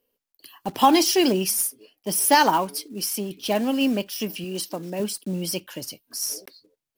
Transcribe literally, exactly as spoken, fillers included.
Upon its release, The Sellout received generally mixed reviews from most music critics.